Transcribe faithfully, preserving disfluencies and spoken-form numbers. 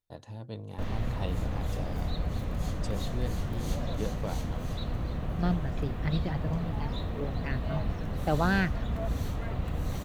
แต่ถ้าเป็นงานมั่นไทยก็อาจจะเชิญเพื่อนที่เยอะกว่าหน่อยนั่นน่ะสิอันนี้ก็อาจจะต้องมีการตกลงกันเนาะแต่ว่า